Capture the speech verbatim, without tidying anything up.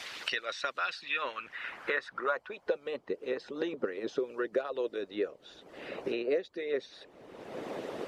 que la salvación es gratuitamente, es libre, es un regalo de Dios. Y este es